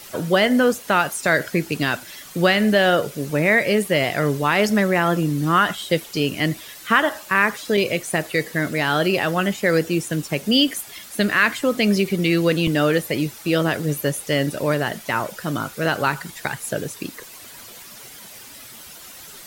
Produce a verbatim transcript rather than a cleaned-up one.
when those thoughts start creeping up, when the, where is it? Or why is my reality not shifting? And how to actually accept your current reality. I want to share with you some techniques, some actual things you can do when you notice that you feel that resistance or that doubt come up, or that lack of trust, so to speak.